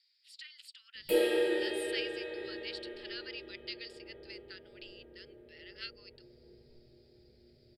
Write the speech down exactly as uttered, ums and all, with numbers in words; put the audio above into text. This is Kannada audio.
ಟೆಕ್ಸ್ಟೈಲ್ ಸ್ಟೋರಲ್ಲಿ ಪ್ಲಸ್ ಸೈಜ್ ಇದ್ದು ಅದೆಷ್ಟು ಥರಾವರಿ ಬಟ್ಟೆಗಳು ಸಿಗತ್ವೆ ಅಂತ ನೋಡಿ ನಂಗೆ ಬೆರಗಾಗೋಯ್ತು.